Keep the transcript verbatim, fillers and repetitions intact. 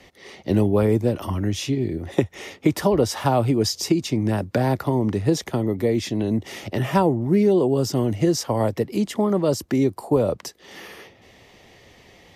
in a way that honors you. He told us how he was teaching that back home to his congregation and, and how real it was on his heart that each one of us be equipped